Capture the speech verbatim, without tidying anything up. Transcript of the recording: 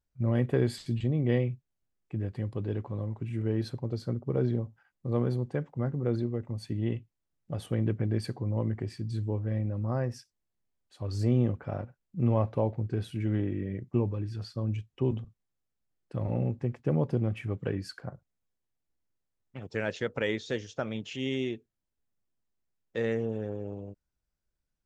Não é interesse de ninguém que detém o poder econômico de ver isso acontecendo com o Brasil. Mas, ao mesmo tempo, como é que o Brasil vai conseguir a sua independência econômica e se desenvolver ainda mais sozinho, cara, no atual contexto de globalização de tudo? Então, tem que ter uma alternativa para isso, cara. A alternativa para isso é justamente é,